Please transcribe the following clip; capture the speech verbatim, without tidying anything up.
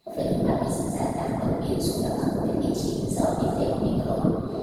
Phần làm sự gia tăng đột biến số lượng học với địa chỉ do biến thể Omicron.